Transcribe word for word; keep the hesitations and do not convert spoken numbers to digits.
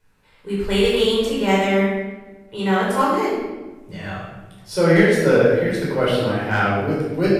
We played a game together. You know, it's all good. Yeah. So here's the here's the question I have with with